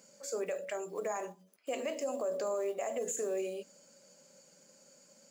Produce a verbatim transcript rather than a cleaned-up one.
sôi động trong vũ đoàn. Hiện vết thương của tôi đã được xử lý.